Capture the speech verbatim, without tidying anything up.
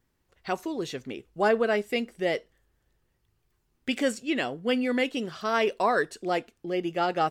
How foolish of me. Why would I think that? Because, you know, when you're making high art like Lady Gaga